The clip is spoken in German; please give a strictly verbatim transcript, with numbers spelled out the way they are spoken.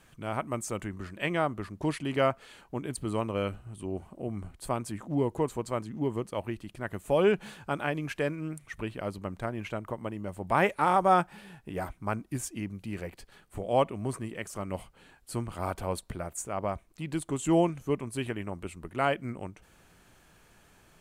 Da hat man es natürlich ein bisschen enger, ein bisschen kuscheliger und insbesondere so um zwanzig Uhr, kurz vor zwanzig Uhr wird es auch richtig knackevoll an einigen Ständen. Sprich, also beim Tannenstand kommt man nicht mehr vorbei, aber ja, man ist eben direkt vor Ort und muss nicht extra noch zum Rathausplatz. Aber die Diskussion wird uns sicherlich noch ein bisschen begleiten und